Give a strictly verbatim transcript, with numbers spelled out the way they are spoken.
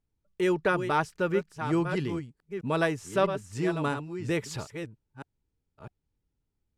एउटा वास्तविक योगीले मलाई सब जीवमा देख्छ।